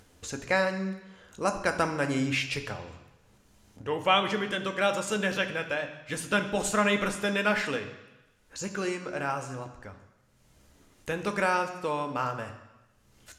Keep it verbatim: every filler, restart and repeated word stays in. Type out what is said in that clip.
Po setkání Lapka tam na něj již čekal. Doufám, že mi tentokrát zase neřeknete, že se ten posranej prsten nenašli, řekl jim rázně Lapka. Tentokrát to máme. V